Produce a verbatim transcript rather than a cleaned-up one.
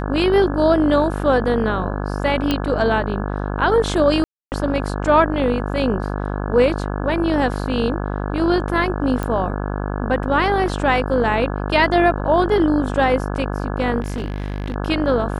"We will go no further now," said he to Aladdin. "I will show you some extraordinary things, which, when you have seen, you will thank me for. But while I strike a light, gather up all the loose dry sticks you can see, to kindle a